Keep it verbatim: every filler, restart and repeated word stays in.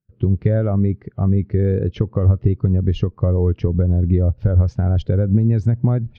el, amik, amik egy sokkal hatékonyabb és sokkal olcsóbb energiafelhasználást eredményeznek majd.